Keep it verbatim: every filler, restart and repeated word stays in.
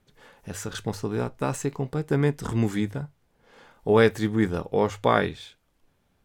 essa responsabilidade está a ser completamente removida, ou é atribuída aos pais